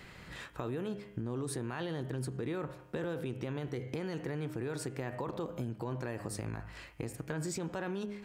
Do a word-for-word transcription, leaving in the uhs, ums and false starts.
Fabioni no luce mal en el tren superior, pero definitivamente en el tren inferior se queda corto en contra de Josema. Esta transición para mí